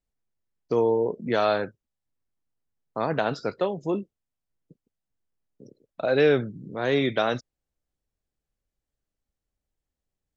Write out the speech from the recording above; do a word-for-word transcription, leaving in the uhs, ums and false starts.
तो यार, हाँ डांस करता हूँ फुल। अरे भाई डांस